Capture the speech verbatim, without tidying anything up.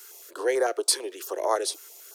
Great opportunity for the artist